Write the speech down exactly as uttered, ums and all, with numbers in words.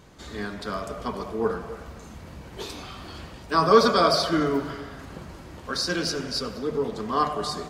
and uh, the public order. Now, those of us who are citizens of liberal democracy